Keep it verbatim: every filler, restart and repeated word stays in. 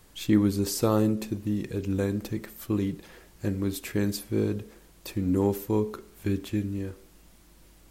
She was assigned to the Atlantic Fleet and was transferred to Norfolk, Virginia.